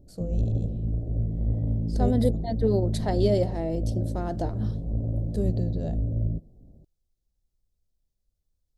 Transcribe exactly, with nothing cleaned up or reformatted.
所以他们这边就产业也还挺发达。对对对。